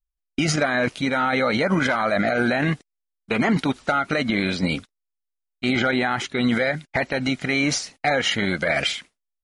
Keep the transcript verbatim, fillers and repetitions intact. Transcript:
Izrael királya Jeruzsálem ellen, de nem tudták legyőzni. Ézsaiás könyve, hetedik rész, első vers.